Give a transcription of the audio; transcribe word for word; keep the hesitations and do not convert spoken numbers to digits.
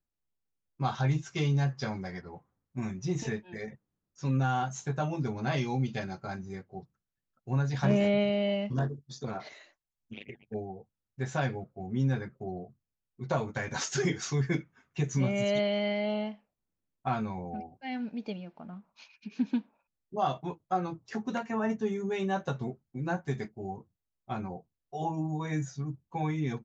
まあ、貼り付けになっちゃうんだけど、うん、人生っうん。て、そんな捨てたもんでもないよ、みたいな感じで、こう、同じ貼り付け、え同じ人が、こう、で、最後、こう、みんなでこう、歌を歌い出すという、そういう結ー、末。えあー、もう一の、回見てみようかな。まあ、うあの、曲だけ割と有名になったと、なってて、こう、あの、Always look on your